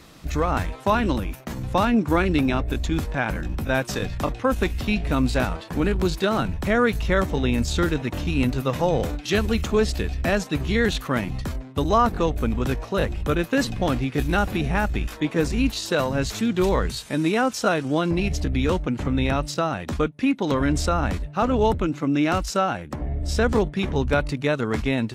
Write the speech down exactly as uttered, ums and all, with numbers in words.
Dry. Finally, fine grinding out the tooth pattern. That's it. A perfect key comes out. When it was done, Harry carefully inserted the key into the hole, gently twisted. As the gears cranked, the lock opened with a click, but at this point he could not be happy, because each cell has two doors, and the outside one needs to be opened from the outside. But people are inside. How to open from the outside? Several people got together again to